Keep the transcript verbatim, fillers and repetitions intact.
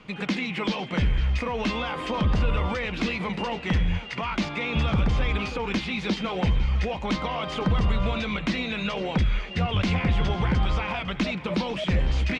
The cathedral open, throw a left hook to the ribs, leave him broken. Box game, levitate him so that Jesus know him. Walk with God so everyone in Medina know him. Y'all are casual rappers, I have a deep devotion. Speak